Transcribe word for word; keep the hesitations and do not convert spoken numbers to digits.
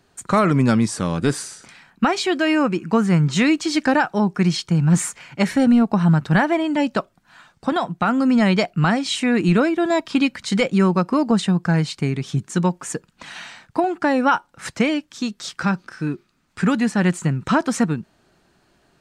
カール南沢です。毎週土曜日午前じゅういちじからお送りしています エフエム 横浜トラベリンライト。この番組内で毎週いろいろな切り口で洋楽をご紹介しているヒッツボックス。今回は不定期企画プロデューサー列伝パートセブン。